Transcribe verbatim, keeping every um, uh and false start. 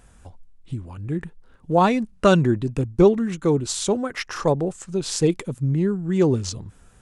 He wondered. Why in thunder did the builders go to so much trouble for the sake of mere realism?